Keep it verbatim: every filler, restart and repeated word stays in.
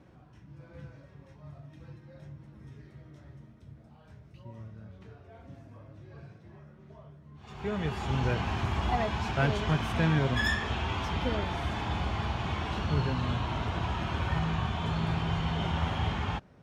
Çıkıyor muyuz şimdi? Evet, çıkıyoruz. Ben çıkmak istemiyorum. Çıkıyoruz. Çıkıyor canım.